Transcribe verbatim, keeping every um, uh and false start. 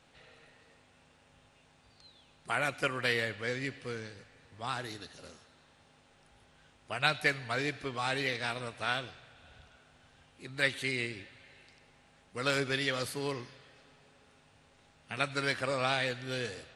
பணத்தினுடைய மதிப்பு மாறி இருக்கிறது. பணத்தின் மதிப்பு மாறிய காரணத்தால் இன்றைக்கு இவ்வளவு பெரிய வசூல் நடந்திருக்கிறதா என்று